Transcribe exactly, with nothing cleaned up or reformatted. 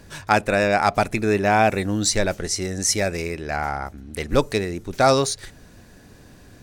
A, tra- a partir de la renuncia a la presidencia de la, del bloque de diputados.